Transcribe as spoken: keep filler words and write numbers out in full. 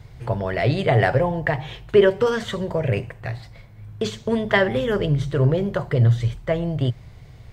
como la ira, la bronca, pero todas son correctas. Es un tablero de instrumentos que nos está indicando